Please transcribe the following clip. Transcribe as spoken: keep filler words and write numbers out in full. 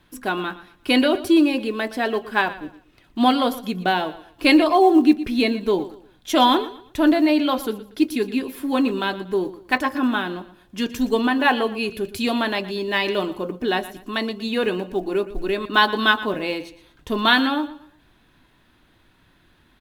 kama kendo oting'e gima chalo kapu molos gi bao kendo oum gi pien dhok. Chon tonde ne iloso kitiyo gi fuoni mag dhok, kata kamano jotugo mandalogi to tiyo mana gi nylon kod plastic manigi yore mopogore opogore mag mako rech. To mano